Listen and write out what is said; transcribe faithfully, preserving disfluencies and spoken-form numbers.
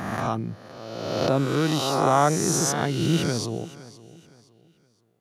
Dann würde ich sagen, ist es eigentlich nicht mehr so.